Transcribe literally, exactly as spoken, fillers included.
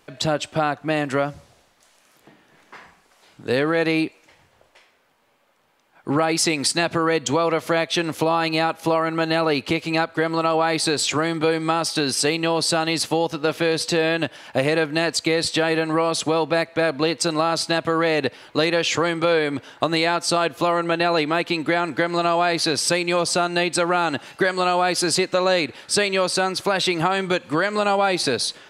Touch Park Mandurah. They're ready. Racing, Snapper Red, Dwelter Fraction, flying out, Florin Manelli, kicking up Gremlin Oasis, Shroom Boom Musters, Senior Sun is fourth at the first turn, ahead of Nat's Guest, Jaden Ross, well back Bab Blitz and last Snapper Red, leader Shroom Boom, on the outside Florin Manelli, making ground Gremlin Oasis, Senior Sun needs a run, Gremlin Oasis hit the lead, Senior Sun's flashing home but Gremlin Oasis